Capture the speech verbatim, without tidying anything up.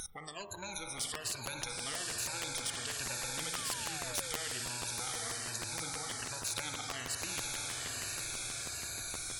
When the locomotive was first invented, learned scientists predicted that the limited speed was thirty miles an hour, as the human body could not stand a higher speed.